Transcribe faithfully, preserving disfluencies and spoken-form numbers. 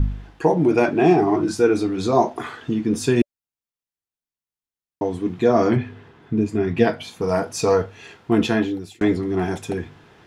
Problem with that now is that as a result, you can see would go, and there's no gaps for that. So when changing the strings, I'm going to have to